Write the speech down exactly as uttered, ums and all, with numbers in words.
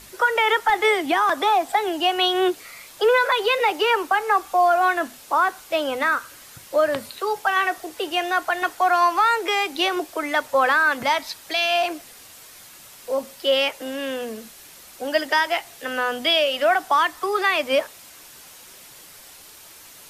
கொண்டிருப்பது யாதேசன் கேமிங். இனி நம்ம என்ன கேம் பண்ண போறோம்னு பார்த்தீங்கன்னா ஒரு சூப்பரான குட்டி கேம் தான் பண்ண போறோம். வாங்க கேமுக்குள்ள போலாம். Let's play. ஓகே, ம் உங்களுக்காக நம்ம வந்து இதோட பார்ட் டூ தான் இது.